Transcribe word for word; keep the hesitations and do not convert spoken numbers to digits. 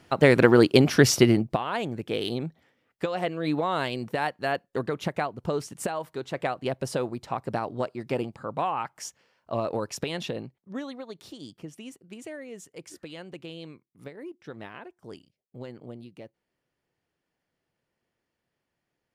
out there that are really interested in buying the game, go ahead and rewind that, that, or go check out the post itself. Go check out the episode we talk about what you're getting per box uh, or expansion. Really, really key, because these these areas expand the game very dramatically when when you get